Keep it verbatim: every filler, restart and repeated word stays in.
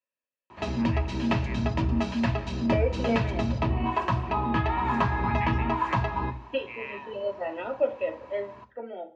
Sí, sí, sí, esa, ¿no? Porque es como